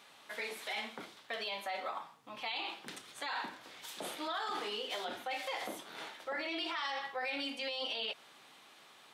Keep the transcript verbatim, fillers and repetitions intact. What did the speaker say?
free spin for the inside roll, okay? So slowly, it looks like this. We're gonna be have we're gonna be doing a